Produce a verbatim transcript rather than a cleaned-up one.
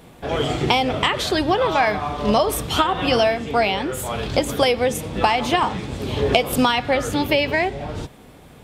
And actually one of our most popular brands is Flavors by Gel. It's my personal favorite.